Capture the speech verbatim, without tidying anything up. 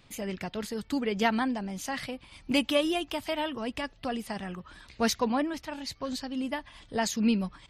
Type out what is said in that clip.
del catorce de octubre ya manda mensaje de que ahí hay que hacer algo, hay que actualizar algo. Pues como es nuestra responsabilidad, la asumimos.